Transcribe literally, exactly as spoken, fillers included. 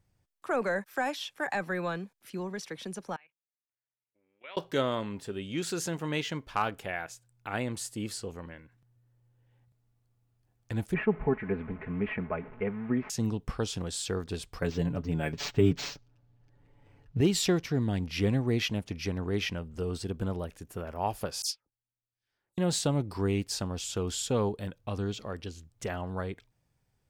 Kroger, fresh for everyone. Fuel restrictions apply. Welcome to the Useless Information Podcast. I am Steve Silverman. An official portrait has been commissioned by every single person who has served as President of the United States. They serve to remind generation after generation of those that have been elected to that office. You know, some are great, some are so-so, and others are just downright